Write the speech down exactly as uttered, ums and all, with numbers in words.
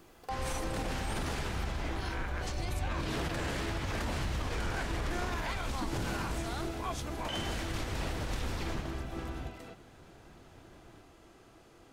Possible.